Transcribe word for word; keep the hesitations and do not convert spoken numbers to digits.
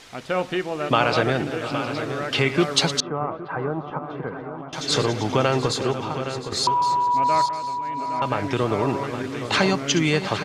말하자면 계급 착취와 자연 착취를 서로 무관한 것으로 만들어 놓은 타협주의의 덫